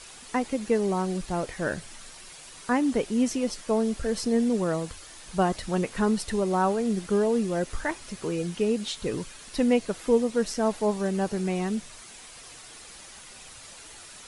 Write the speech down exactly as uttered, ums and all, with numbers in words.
I could get along without her. I'm the easiest going person in the world, but when it comes to allowing the girl you are practically engaged to to make a fool of herself over another man,